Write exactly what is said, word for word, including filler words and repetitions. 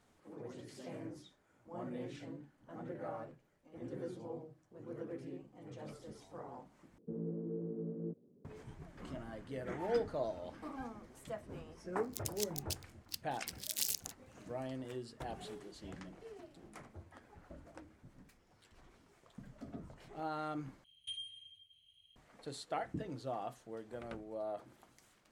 for which it stands, one nation, under God, indivisible, with liberty and justice for all. Can I get a roll call? Stephanie. Sue. Pat. Brian is absent this evening. Um, to start things off, we're going to uh,